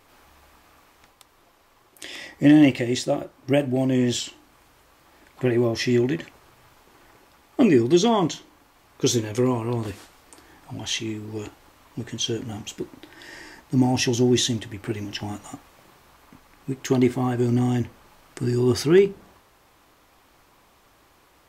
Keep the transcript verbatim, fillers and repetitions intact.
In any case, that red one is very well shielded, and the others aren't, because they never are, are they? Unless you uh, look in certain amps, but the Marshalls always seem to be pretty much like that. W I C twenty-five oh nine for the other three.